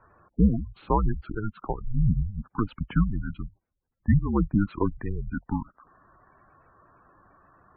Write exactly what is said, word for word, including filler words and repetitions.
Or science at its continuity with Presbyterianism. Data like this are damned at birth.